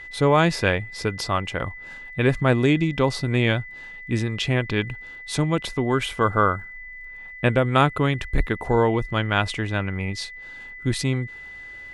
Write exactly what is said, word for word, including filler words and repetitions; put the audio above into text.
So I say, said Sancho, and if my lady Dulcinea is enchanted, so much the worse for her. And I'm not going to pick a quarrel with my master's enemies, who seem